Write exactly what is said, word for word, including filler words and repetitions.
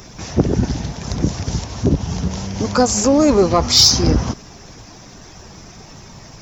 Ну козлы вы вообще.